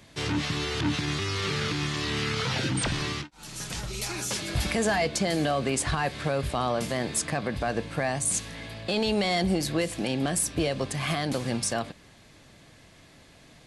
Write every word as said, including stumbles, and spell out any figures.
Because I attend all these high-profile events covered by the press, any man who's with me must be able to handle himself.